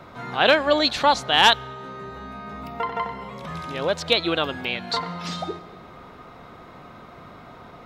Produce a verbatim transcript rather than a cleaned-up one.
I don't really trust that. Yeah, let's get you another mint.